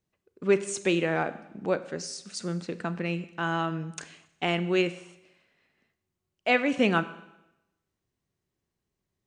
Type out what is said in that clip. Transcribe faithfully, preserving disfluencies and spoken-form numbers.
with Speedo, I work for a swimsuit company, um, and with everything I've